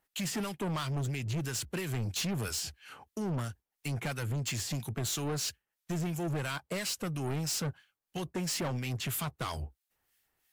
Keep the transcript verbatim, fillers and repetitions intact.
que, se não tomarmos medidas preventivas, uma em cada vinte e cinco pessoas desenvolverá esta doença potencialmente fatal.